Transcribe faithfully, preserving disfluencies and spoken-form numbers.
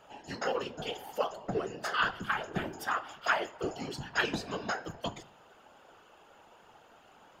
You only get fucked one time. I that time. I have to use. I use my motherfucking.